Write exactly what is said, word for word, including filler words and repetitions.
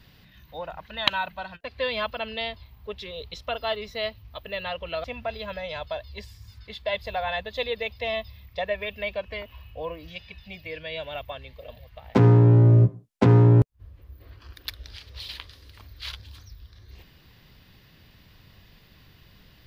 और अपने अनार पर हम सकते हो यहाँ पर हमने कुछ इस प्रकार से अपने अनार को लगा। सिंपली हमें यहाँ पर इस इस टाइप से लगाना है। तो चलिए देखते हैं, ज़्यादा वेट नहीं करते और ये कितनी देर में ये हमारा पानी गर्म होता है।